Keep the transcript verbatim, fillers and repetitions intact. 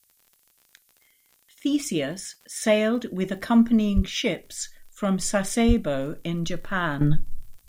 Theseus sailed with accompanying ships from Sasebo in Japan.